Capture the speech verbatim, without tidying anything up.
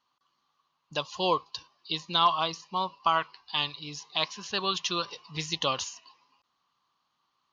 The fort is now a small park and is accessible to visitors.